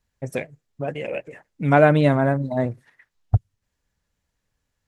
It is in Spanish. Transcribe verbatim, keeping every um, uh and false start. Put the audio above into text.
Está bien. Varía, varía. Mala mía, mala mía.